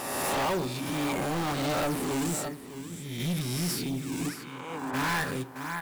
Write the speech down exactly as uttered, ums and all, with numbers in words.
Vive isso, vive isso.